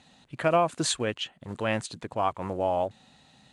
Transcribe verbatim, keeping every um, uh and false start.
He cut off the switch and glanced at the clock on the wall.